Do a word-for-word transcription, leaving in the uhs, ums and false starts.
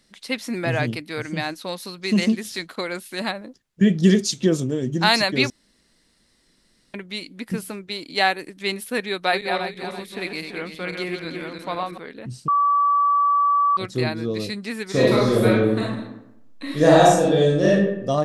Hepsini Hı merak hı. ediyorum yani. Sonsuz bir dehliz çünkü orası yani. Bir girip çıkıyorsun değil mi? Girip Aynen, bir çıkıyorsun. bir bir kısım bir yer beni sarıyor. Belki orada bir uzun süre geçiriyorum. Sonra geri dönüyorum falan böyle. Ya Durdu çok güzel yani. olur. Düşüncesi bile Çok çok güzel güzel. olur. Bir de her seferinde daha